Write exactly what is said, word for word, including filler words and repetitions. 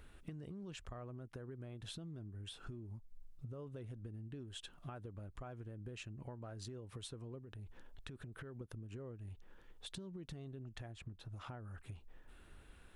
In the English Parliament there remained some members who, though they had been induced, either by private ambition or by zeal for civil liberty, to concur with the majority, still retained an attachment to the hierarchy.